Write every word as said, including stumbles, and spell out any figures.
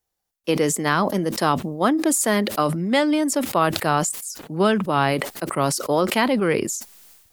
It is now in the top one percent of millions of podcasts worldwide across all categories.